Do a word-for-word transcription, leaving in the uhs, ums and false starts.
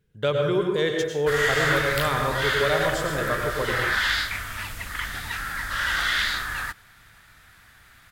W H O ଠାରୁ ମଧ୍ୟ ଆମକୁ ପରାମର୍ଶ ନେବାକୁ ପଡ଼ିବ।